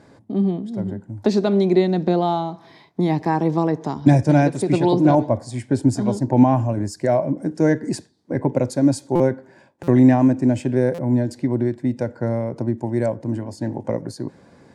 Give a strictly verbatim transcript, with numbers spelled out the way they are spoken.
Mm-hmm. Tak řeknu. Takže tam nikdy nebyla nějaká rivalita? Ne, to ne, to spíš to jako naopak. Spíš jsme si vlastně pomáhali vždycky. A to, jak jako pracujeme spolu, jak prolínáme ty naše dvě umělecké odvětví, tak to vypovídá o tom, že vlastně opravdu si